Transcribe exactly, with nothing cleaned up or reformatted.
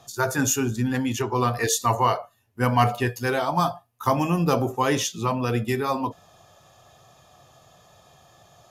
zaten söz dinlemeyecek olan esnafa ve marketlere, ama kamunun da bu fahiş zamları geri almak